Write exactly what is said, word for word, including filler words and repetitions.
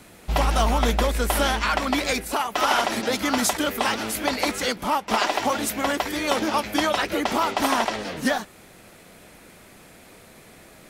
Father, Holy Ghost, and Son, I don't need a top five. They give me strength like spinach and Popeye. Holy Spirit feel, I feel like a Popeye. Yeah.